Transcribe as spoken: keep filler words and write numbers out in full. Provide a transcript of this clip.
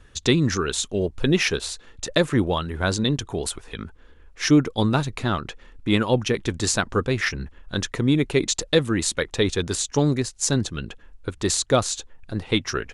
dangerous or pernicious to everyone who has an intercourse with him, should on that account be an object of disapprobation, and communicate to every spectator the strongest sentiment of disgust and hatred.